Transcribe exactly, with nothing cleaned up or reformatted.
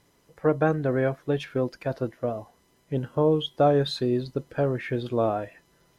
Prebendary of Lichfield Cathedral, in whose diocese the parishes lie.